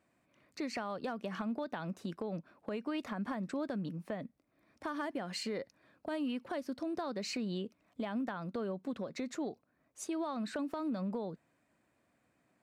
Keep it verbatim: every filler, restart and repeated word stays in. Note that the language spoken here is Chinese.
至少要给韩国党提供回归谈判桌的名分。他还表示，关于快速通道的事宜，两党都有不妥之处，希望双方能够